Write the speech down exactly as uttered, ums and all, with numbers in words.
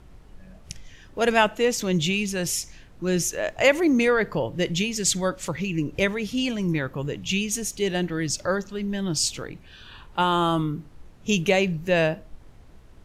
What about this? When Jesus was, uh, every miracle that Jesus worked for healing, every healing miracle that Jesus did under his earthly ministry, um, he gave the